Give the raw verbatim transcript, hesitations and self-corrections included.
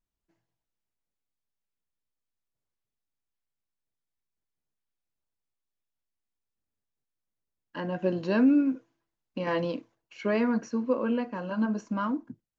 انا في الجيم يعني شويه مكسوفه اقول لك على اللي انا بسمعه.